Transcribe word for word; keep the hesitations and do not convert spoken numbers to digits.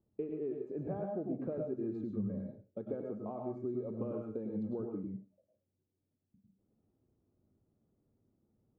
it, it's impactful because it is Superman. Like, that's a, obviously a buzz thing. It's working.